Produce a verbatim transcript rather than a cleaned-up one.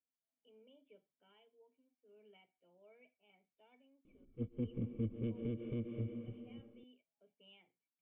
Image of guy walking through that door and starting to slip towards the heavy ascent.